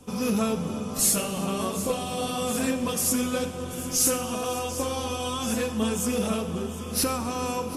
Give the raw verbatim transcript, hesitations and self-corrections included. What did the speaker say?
मज़हब सहाबा है, मसलक सहाबा है, मज़हब सहाबा